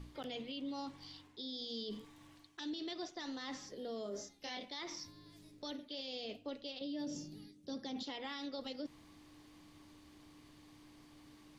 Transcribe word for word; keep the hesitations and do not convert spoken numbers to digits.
con el ritmo, y a mí me gustan más los carcas porque, porque ellos tocan charango, me gusta